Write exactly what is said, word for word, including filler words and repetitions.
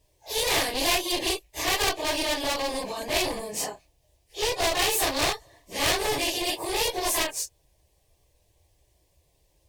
किन हामीलाई यी बित्थामा पहिरन लगाउनु भन्दै हुनुहुन्छ? के तपाईसँग राम्रो देखिने कुनै पोसाक